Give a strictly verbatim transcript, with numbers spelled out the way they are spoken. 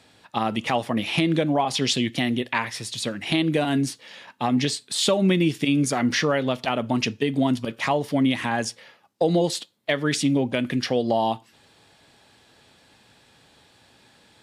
uh, the California handgun roster, so you can get access to certain handguns. Um, just so many things. I'm sure I left out a bunch of big ones, but California has almost every single gun control law